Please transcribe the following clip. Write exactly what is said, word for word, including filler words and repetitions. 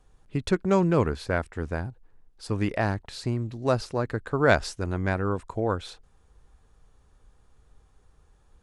He took no notice after that, so the act seemed less like a caress than a matter of course.